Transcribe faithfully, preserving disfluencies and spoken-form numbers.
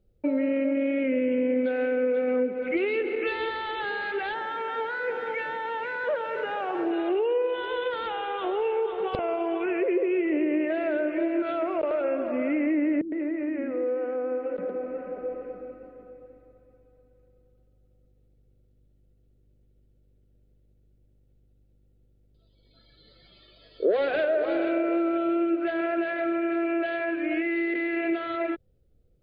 وأن